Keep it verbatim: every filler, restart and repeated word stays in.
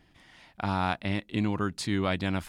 uh, in order to identify